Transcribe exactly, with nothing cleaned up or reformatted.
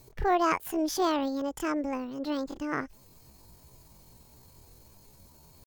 poured out some sherry in a tumbler and drank it off.